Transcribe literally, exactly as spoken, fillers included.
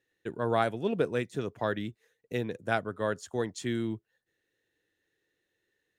arrive a little bit late to the party in that regard, scoring two